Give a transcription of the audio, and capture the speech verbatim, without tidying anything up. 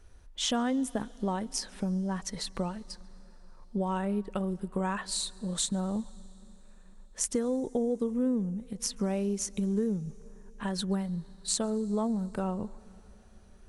shines that light from lattice bright, wide o'er the grass or snow. Still all the room its rays illume, as when so long ago